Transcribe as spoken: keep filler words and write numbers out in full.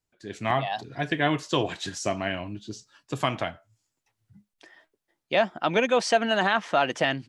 if not, yeah. I think I would still watch this on my own. It's just, it's a fun time. Yeah, I'm going to go seven and a half out of ten.